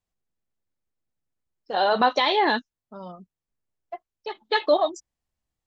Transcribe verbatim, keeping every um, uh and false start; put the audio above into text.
Sợ bao cháy á hả? Ờ. chắc chắc chắc cũng không